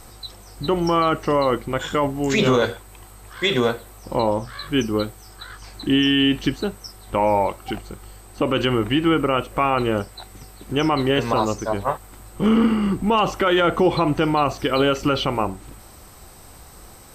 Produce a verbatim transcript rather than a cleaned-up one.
Domeczek na kawunia. Widły. Widły. O, widły. I chipsy? Tak, chipsy. Co, będziemy widły brać? Panie. Nie mam miejsca Maska, na takie. Ha? Maska, ja kocham te maski, ale ja slasha mam.